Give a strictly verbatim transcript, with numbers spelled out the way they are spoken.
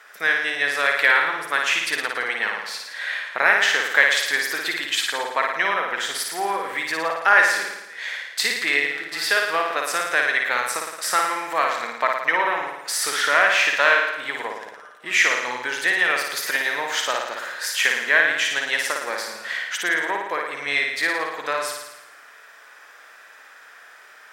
Мнение за океаном значительно поменялось. Раньше в качестве стратегического партнера большинство видело Азию. Теперь пятьдесят два процента американцев самым важным партнером США считают Европу. Еще одно убеждение распространено в Штатах, с чем я лично не согласен, что Европа имеет дело куда с